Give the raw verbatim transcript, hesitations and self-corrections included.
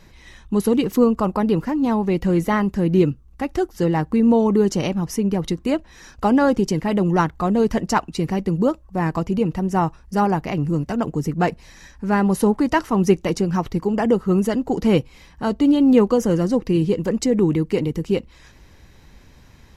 Một số địa phương còn quan điểm khác nhau về thời gian, thời điểm, cách thức rồi là quy mô đưa trẻ em học sinh đi học trực tiếp. Có nơi thì triển khai đồng loạt, có nơi thận trọng triển khai từng bước và có thí điểm thăm dò do là cái ảnh hưởng tác động của dịch bệnh. Và một số quy tắc phòng dịch tại trường học thì cũng đã được hướng dẫn cụ thể. À, tuy nhiên nhiều cơ sở giáo dục thì hiện vẫn chưa đủ điều kiện để thực hiện.